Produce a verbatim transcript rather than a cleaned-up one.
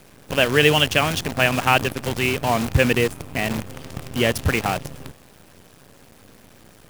People that really want a challenge can play on the hard difficulty on Primitive, and yeah, it's pretty hard.